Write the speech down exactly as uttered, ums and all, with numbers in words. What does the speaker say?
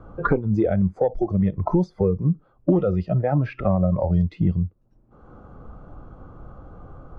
können Sie einem vorprogrammierten Kurs folgen oder sich an Wärmestrahlern orientieren.